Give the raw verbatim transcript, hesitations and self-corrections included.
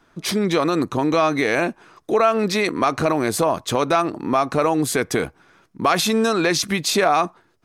충전은 건강하게 꼬랑지 마카롱에서 저당 마카롱 세트, 맛있는 레시피 치약